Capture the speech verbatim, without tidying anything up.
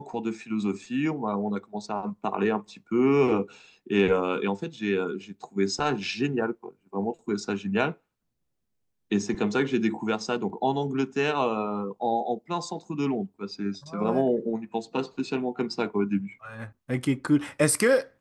cours de philosophie, on a, on a commencé à me parler un petit peu. euh, et, euh, et en fait, j'ai euh, j'ai trouvé ça génial, quoi. J'ai vraiment trouvé ça génial. Et c'est comme ça que j'ai découvert ça. Donc en Angleterre, euh, en, en plein centre de Londres, quoi. C'est c'est Ouais, ouais. vraiment, on n'y pense pas spécialement comme ça, quoi, au début. Ouais. Ok, cool. Est-ce que